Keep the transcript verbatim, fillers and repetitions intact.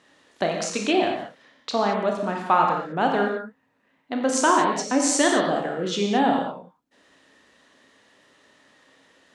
things to give, till I am with my father and mother. And besides, I sent a letter, as you know.